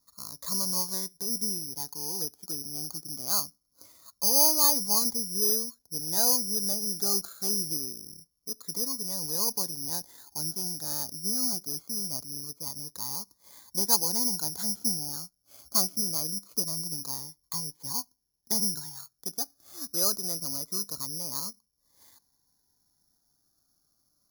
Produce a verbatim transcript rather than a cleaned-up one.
어, Come on over baby라고 외치고 있는 곡인데요. All I want is you, you know you make me go crazy. 그대로 그냥 외워버리면 언젠가 유용하게 쓰일 날이 오지 않을까요? 내가 원하는 건 당신이에요. 당신이 날 미치게 만드는 걸 알죠? 라는 거예요. 그죠? 외워두면 정말 좋을 것 같네요.